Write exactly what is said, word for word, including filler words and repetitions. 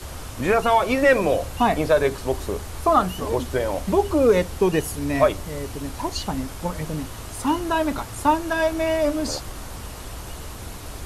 石田さんは以前もインサイド Xbox、はい、そうなんですよ。ご出演を。僕えっとですね、はい、えっとね確かねえっとねさんだいめかさんだいめ エムシー